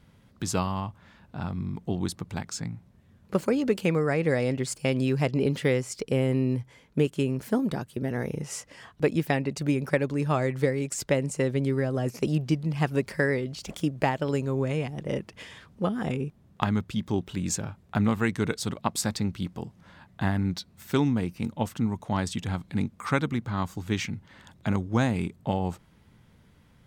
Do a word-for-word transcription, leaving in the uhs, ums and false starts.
bizarre, um, always perplexing. Before you became a writer, I understand you had an interest in making film documentaries, but you found it to be incredibly hard, very expensive, and you realized that you didn't have the courage to keep battling away at it. Why? I'm a people pleaser. I'm not very good at sort of upsetting people. And filmmaking often requires you to have an incredibly powerful vision and a way of